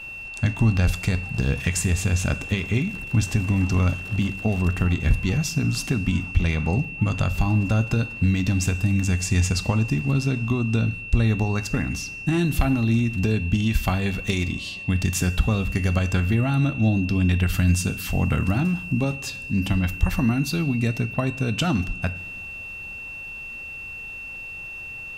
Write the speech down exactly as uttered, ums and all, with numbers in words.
I could have kept the X E S S at A A, we're still going to uh, be over thirty F P S, it will still be playable, but I found that uh, medium settings X E S S quality was a good uh, playable experience. And finally the B five eighty, with its uh, twelve gigabyte of V RAM, won't do any difference for the RAM, but in terms of performance uh, we get uh, quite a jump at